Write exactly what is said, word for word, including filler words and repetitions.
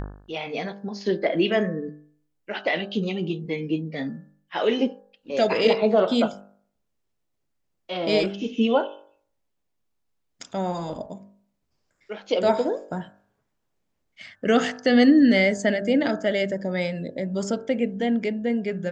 يعني انا في مصر تقريبا رحت اماكن ياما جدا جدا. هقول لك طب احلى ايه، حاجه احكيلي. رحتها. آه رحت ايه؟ سيوه. اه، رحتي قبل كده؟ تحفة. رحت من سنتين او ثلاثة كمان، اتبسطت جدا جدا جدا.